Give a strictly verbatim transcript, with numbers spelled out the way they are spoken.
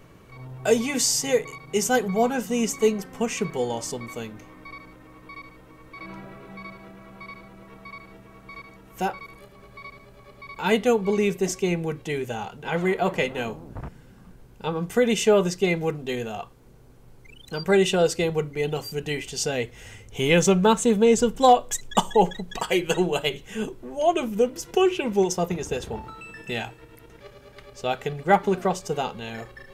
Are you serious? Is like one of these things pushable or something? That... I don't believe this game would do that. I re okay, no. I'm, I'm pretty sure this game wouldn't do that. I'm pretty sure this game wouldn't be enough of a douche to say, here's a massive maze of blocks. Oh, by the way, one of them's pushable. So I think it's this one. Yeah. So I can grapple across to that now.